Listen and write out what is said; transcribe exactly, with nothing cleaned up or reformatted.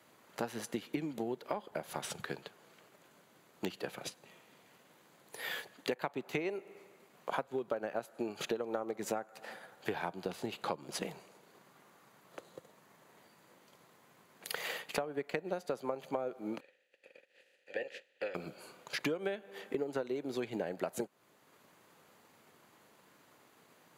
dass es dich im Boot auch erfassen könnte. Nicht erfasst. Der Kapitän hat wohl bei einer ersten Stellungnahme gesagt, wir haben das nicht kommen sehen. Ich glaube, wir kennen das, dass manchmal äh, Stürme in unser Leben so hineinplatzen.